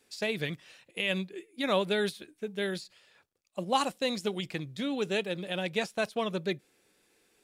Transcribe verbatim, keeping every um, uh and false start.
saving. And, you know, there's there's a lot of things that we can do with it. And, and I guess that's one of the big